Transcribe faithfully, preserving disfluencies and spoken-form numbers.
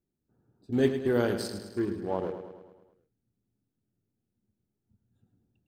To make pure ice, freeze water.